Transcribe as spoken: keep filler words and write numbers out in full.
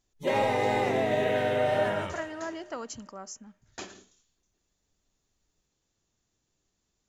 Yeah! Провела лето очень классно.